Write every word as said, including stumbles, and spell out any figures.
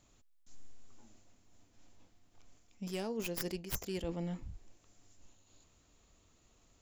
я уже зарегистрирована